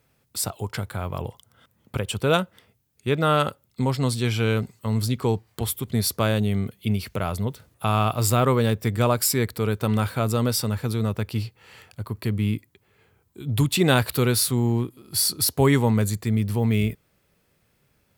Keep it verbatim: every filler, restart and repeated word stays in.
sa očakávalo. Prečo teda? Jedna možnosť je, že on vznikol postupným spájaním iných prázdnot a zároveň aj tie galaxie, ktoré tam nachádzame, sa nachádzajú na takých ako keby dutinách, ktoré sú spojivом medzi tými dvomi